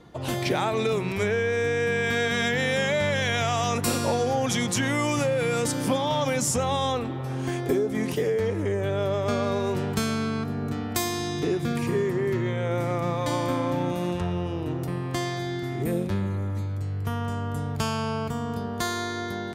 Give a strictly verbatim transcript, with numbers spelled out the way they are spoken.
Can't love man, won't you do this for me, son, if you can, if you can, yeah.